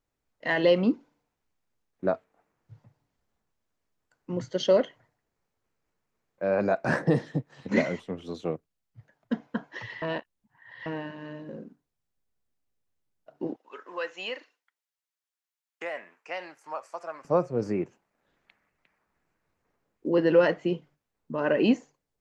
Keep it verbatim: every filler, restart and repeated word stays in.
إعلامي؟ لا. مستشار؟ آه لا. لا مش مستشار. آه، آه، وزير؟ كان كان في م- فترة من فترات وزير. ودلوقتي بقى رئيس؟